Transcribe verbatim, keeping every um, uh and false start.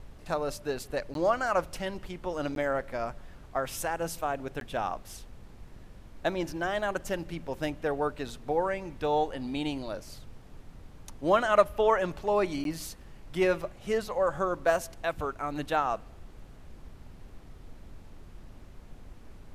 tell us this, that one out of ten people in America are satisfied with their jobs. That means nine out of ten people think their work is boring, dull, and meaningless. One out of four employees give his or her best effort on the job.